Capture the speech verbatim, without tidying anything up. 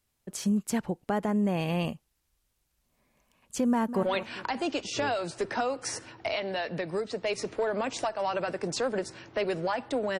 진짜 복 받았네. Point. I think it shows the Kochs and the, the groups that they support are much like a lot of other conservatives. They would like to win.